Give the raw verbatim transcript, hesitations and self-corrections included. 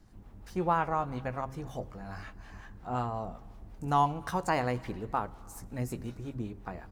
พี่ว่ารอบนี้เป็นรอบที่หกแล้วนะน้องเข้าใจอะไรผิดหรือเปล่าในสิ่งที่พี่บีบไปอ่ะ